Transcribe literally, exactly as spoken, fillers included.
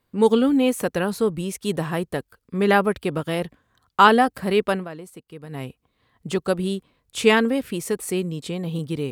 مغلوں نے سترہ سو بیس کی دہائی تک ملاوٹ کے بغیر اعلی کھرے پن والے سکے بنائے جو کبھی چھیانوے فیصد سے نیچے نہیں گرے۔